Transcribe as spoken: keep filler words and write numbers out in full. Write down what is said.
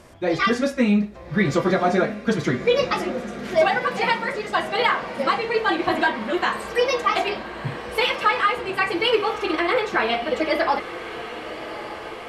that is Christmas themed green. So for example, I'd say like Christmas tree. Green mint ice cream. So whatever comes to your head first, you just gotta spit it out. It might be pretty funny because you gotta be really fast. Green mint ice cream. Say if Ty and I said the exact same thing, we both take an M and M and try it, but the trick is they're all